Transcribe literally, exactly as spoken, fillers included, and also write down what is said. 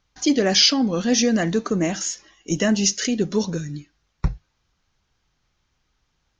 Il fait partie de la Chambre régionale de commerce et d'industrie de Bourgogne.